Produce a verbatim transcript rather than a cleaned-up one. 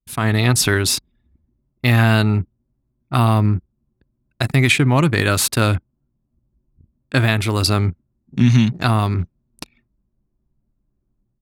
find answers. And um, I think it should motivate us to evangelism. Mm-hmm. Um,